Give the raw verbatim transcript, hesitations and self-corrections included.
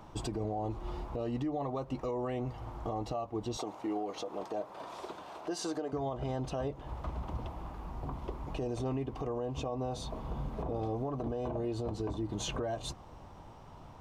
just to go on. Uh, you do want to wet the O-ring on top with just some fuel or something like that. This is going to go on hand tight. Okay, there's no need to put a wrench on this. Uh, one of the main reasons is you can scratch